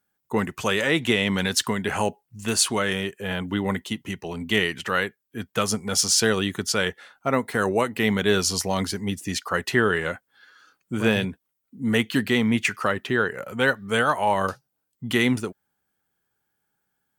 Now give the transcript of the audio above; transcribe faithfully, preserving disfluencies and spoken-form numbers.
going to play a game and it's going to help this way and we want to keep people engaged, right? It doesn't necessarily, you could say, I don't care what game it is as long as it meets these criteria, right. Then make your game meet your criteria. There, there are games that